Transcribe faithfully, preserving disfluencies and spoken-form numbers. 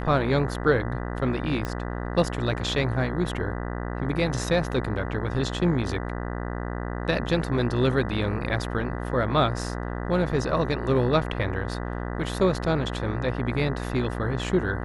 upon a young sprig from the east, lustered like a Shanghai rooster, and began to sass the conductor with his chin music. That gentleman delivered the young aspirant for a muss, one of his elegant little left-handers, which so astonished him that he began to feel for his shooter.